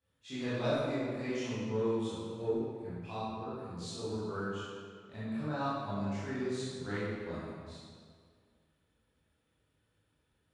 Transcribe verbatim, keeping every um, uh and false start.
She had left the occasional groves of oak and poplar and silver birch and come out on the treeless great plains.